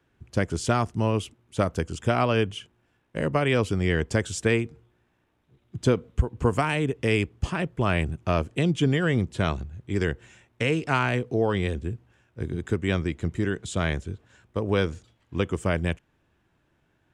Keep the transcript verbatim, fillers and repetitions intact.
Texas Southmost, South Texas College, everybody else in the area, Texas State, to pr- provide a pipeline of engineering talent, either A I-oriented, it could be on the computer sciences, but with liquefied natural